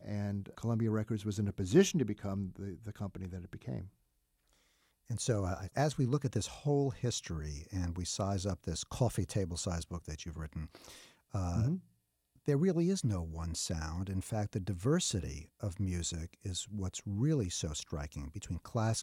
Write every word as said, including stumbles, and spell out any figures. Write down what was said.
and Columbia Records was in a position to become the, the company that it became. And so uh, as we look at this whole history and we size up this coffee table size book that you've written, uh, mm-hmm. there really is no one sound. In fact, the diversity of music is what's really so striking between classical